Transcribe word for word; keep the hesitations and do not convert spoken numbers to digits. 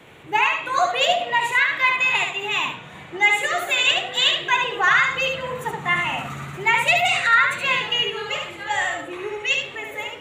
वह तो भी नशा करते रहते हैं। नशों से एक परिवार भी टूट सकता है। नशे से आजकल के यूपी यूपी